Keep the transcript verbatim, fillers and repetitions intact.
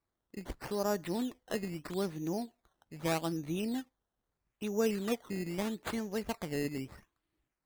deg turaǧun akked wabnu, daɣen din, i wayen akk yellan d tinḍi taqbaylit.